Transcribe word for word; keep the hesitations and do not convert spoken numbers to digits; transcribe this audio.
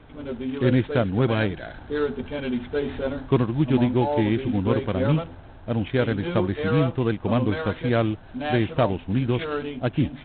en esta nueva era. Con orgullo digo que es un honor para mí anunciar el establecimiento del Comando Espacial de Estados Unidos aquí